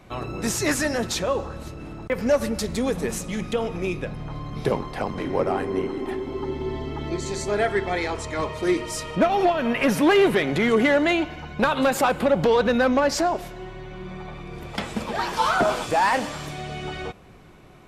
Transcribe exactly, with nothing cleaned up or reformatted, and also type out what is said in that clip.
This isn't a joke. You have nothing to do with this. You don't need them. Don't tell me what I need. Please just let everybody else go, please. No one is leaving, do you hear me? Not unless I put a bullet in them myself. Oh my God! Dad?